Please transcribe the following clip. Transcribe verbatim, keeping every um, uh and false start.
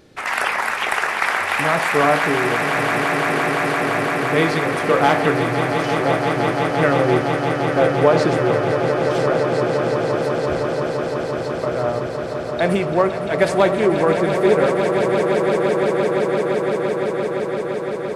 Master archery, amazing, obscure actor, apparently, that was his real but, um, and he worked, I guess like you, worked in theater.